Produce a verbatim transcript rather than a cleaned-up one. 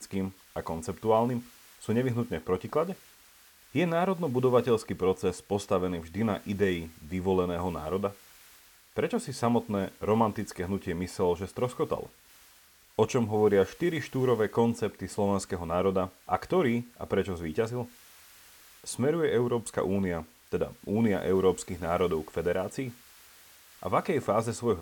a konceptuálnym sú nevyhnutne v protiklade? Je národno-budovateľský proces postavený vždy na idei vyvoleného národa? Prečo si samotné romantické hnutie myslelo, že stroskotalo? O čom hovoria štyri štúrové koncepty slovenského národa a ktorý a prečo zvíťazil? Smeruje Európska únia, teda Únia európskych národov, k federácii? A v akej fáze svojho